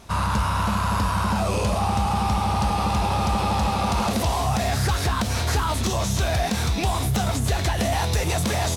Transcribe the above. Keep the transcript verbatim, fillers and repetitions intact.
Твой хохот, хаос в глуши, монстр в зеркале, ты не спишь.